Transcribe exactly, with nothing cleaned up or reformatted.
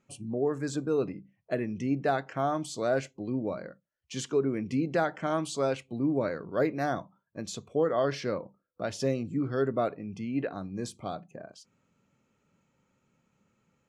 more visibility at Indeed.com slash Blue Wire. Just go to Indeed.com slash Blue Wire right now and support our show by saying you heard about Indeed on this podcast.